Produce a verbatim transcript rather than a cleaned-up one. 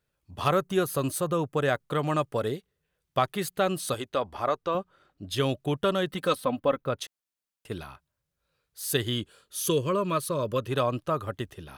ଭାରତୀୟ ସଂସଦ ଉପରେ ଆକ୍ରମଣ ପରେ ପାକିସ୍ତାନ ସହିତ ଭାରତ ଯେଉଁ କୂଟନୈତିକ ସମ୍ପର୍କ ଛିଥିଲା, ସେହି ଷୋହଳ ମାସ ଅବଧିର ଅନ୍ତ ଘଟିଥିଲା ।